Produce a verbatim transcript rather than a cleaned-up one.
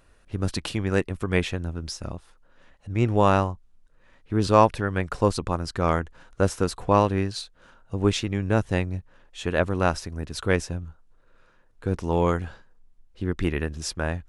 He must accumulate information of himself. And meanwhile, he resolved to remain close upon his guard, lest those qualities of which he knew nothing should everlastingly disgrace him. Good Lord, he repeated in dismay.